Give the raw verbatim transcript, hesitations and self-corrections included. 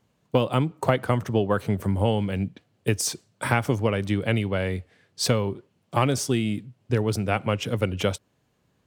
Well, I'm quite comfortable working from home, and it's half of what I do anyway. So honestly, there wasn't that much of an adjustment.